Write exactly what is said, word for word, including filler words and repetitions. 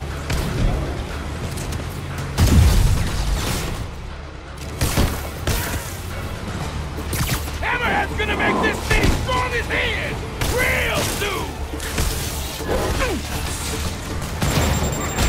Hammerhead's gonna make this thing strong as he is! Real soon!